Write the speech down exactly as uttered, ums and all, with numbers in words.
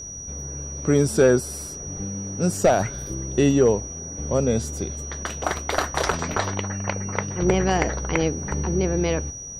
Princess Nsa Eyo Honesty. I've never, I never, I've never met a